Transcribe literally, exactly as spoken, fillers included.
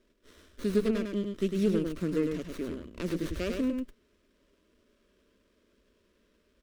zu sogenannten Regierungskonsultationen, also Gesprächen